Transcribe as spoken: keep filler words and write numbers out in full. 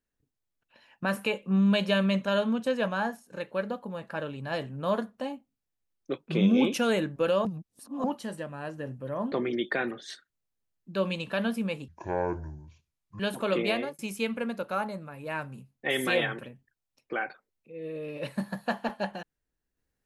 Más que me, ya- me entraron muchas llamadas, recuerdo como de Carolina del Norte, Ok, mucho del Bronx, muchas llamadas del Bronx, dominicanos. dominicanos y mexicanos. Los Ok, colombianos sí siempre me tocaban en Miami, en Miami, siempre. claro. Eh,